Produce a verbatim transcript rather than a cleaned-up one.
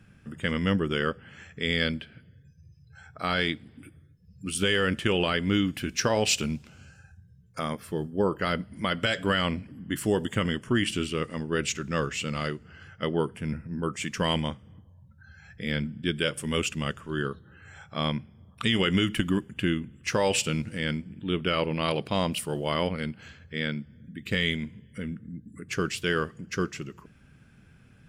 became a member there, and I was there until I moved to Charleston uh, for work. I, my background before becoming a priest is a, I'm a registered nurse, and I, I worked in emergency trauma and did that for most of my career. Um, anyway, moved to to Charleston and lived out on Isle of Palms for a while, and and became a church there, Church of the